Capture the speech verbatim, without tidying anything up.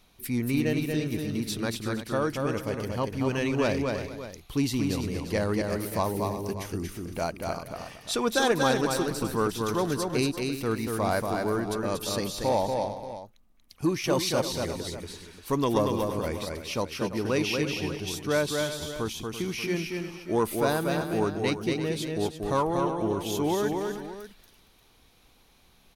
If you need anything, if you need some extra encouragement, if I can help you in any way, please email me at Gary at following the truth dot com. So with that in mind, let's look at the verse. It's Romans eight thirty-five, the words of Saint Paul. Who shall separate us from the love of Christ? Shall tribulation or distress or persecution or famine or nakedness or peril or sword?